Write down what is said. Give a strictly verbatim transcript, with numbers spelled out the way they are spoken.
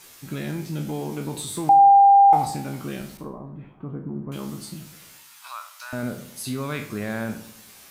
klient, nebo, nebo co jsou vlastně ten klient pro vás, když to řeknu úplně obecně? Ten cílový klient